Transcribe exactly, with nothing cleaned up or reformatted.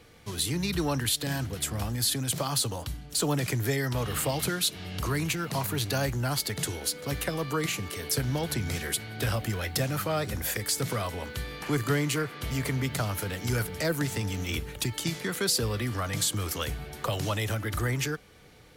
You need to understand what's wrong as soon as possible. So when a conveyor motor falters, Grainger offers diagnostic tools like calibration kits and multimeters to help you identify and fix the problem. With Grainger, you can be confident you have everything you need to keep your facility running smoothly. Call one eight hundred Grainger